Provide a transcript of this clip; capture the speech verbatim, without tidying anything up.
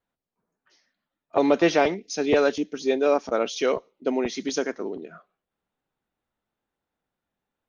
El mateix any seria elegit president de la Federació de Municipis de Catalunya.